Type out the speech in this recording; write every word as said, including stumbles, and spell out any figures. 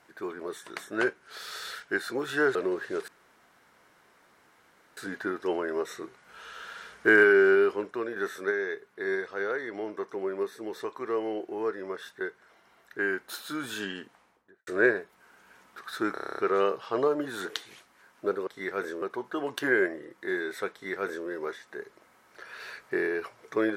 ておりますですね、え過ごしやすい日が続いていると思います。えー、本当にですね、えー、早いもんだと思います。もう桜も終わりまして、えー、ツツジですね、それから花水木などが咲き始め、とってもきれいに、えー、咲き始めまして、えー、本当に